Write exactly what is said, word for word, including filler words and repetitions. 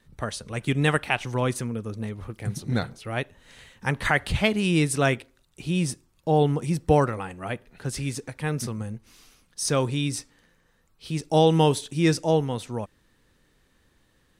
person. Like, you'd never catch Royce in one of those neighborhood council meetings, no. right? And Carcetti is like, he's almost, he's borderline, right? Because he's a councilman. So he's, he's almost, he is almost Royce.